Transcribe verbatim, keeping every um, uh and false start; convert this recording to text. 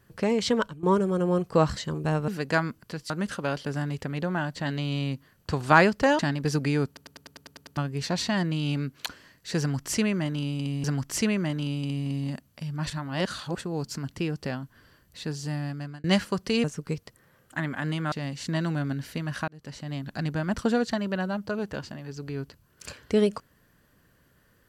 אוקיי? יש שם המון המון המון כוח שם באהבה. וגם, את עוד מתחברת לזה, אני תמיד אומרת שאני טובה יותר, שאני בזוגיות. מרגישה שאני, שזה מוציא ממני, זה מוציא ממני, מה שאמרה, איך שהוא עוצמתי יותר, שזה ממנף אותי. בזוגית. אני, אני אומרת ששנינו ממנפים אחד את השני. אני באמת חושבת שאני בן אדם טוב יותר, שאני בזוגיות. תראי,